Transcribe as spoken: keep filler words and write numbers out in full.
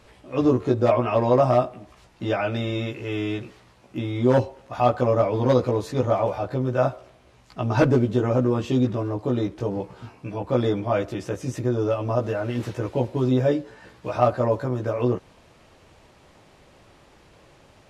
cudurka daacun caloolaha yani iyo waxaa kaloo raac cudurada kaloo sii raaca waxaa ka mid ah ama haddaba jiro hadda waan sheegi doonaa kolley tobo muxuu kolley muxuu ahayto statistikadooda ama hadda yani inta telekoobkooda yahay waxaa kaloo ka mid ah cudur